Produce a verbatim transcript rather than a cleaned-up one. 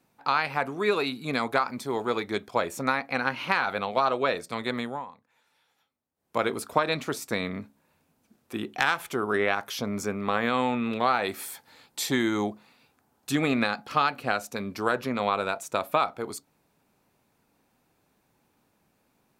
I had really, you know, gotten to a really good place. And I, and I have in a lot of ways, don't get me wrong. But it was quite interesting, the after reactions in my own life to doing that podcast and dredging a lot of that stuff up. It was